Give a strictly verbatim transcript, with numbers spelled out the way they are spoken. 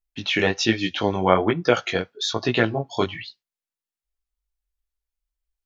Récapitulatifs du tournoi Winter Cup sont également produits.